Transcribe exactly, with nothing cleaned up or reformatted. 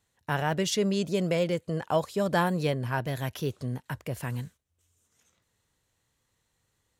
Arabische Medien meldeten, auch Jordanien habe Raketen abgefangen.